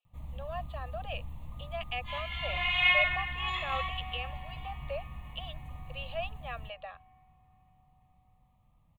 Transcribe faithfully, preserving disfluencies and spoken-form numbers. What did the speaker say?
ᱱᱚᱣᱟ ᱪᱟᱸᱫᱳ ᱨᱮ ᱤᱧᱟᱹᱜ ᱮᱠᱟᱣᱩᱱᱴ ᱨᱮ ᱥᱮᱨᱢᱟᱠᱤᱭᱟᱹ ᱠᱟᱹᱣᱰᱤ ᱮᱢ ᱦᱩᱭ ᱞᱮᱱᱛᱮ ᱤᱧ ᱨᱤᱦᱟᱹᱭᱤᱧ ᱧᱟᱢ ᱞᱮᱫᱟ ᱾